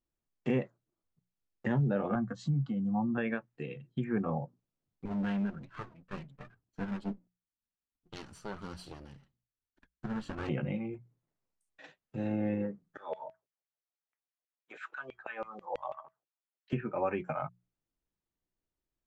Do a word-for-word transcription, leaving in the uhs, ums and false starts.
え、えなんだろう、なんか神経に問題があって、皮膚の問題なのに歯が痛いみたいな。そういう話、いや、そういう話じゃない。そういう話じゃないよね。えーっと、皮膚科に通うのは、皮膚が悪いから。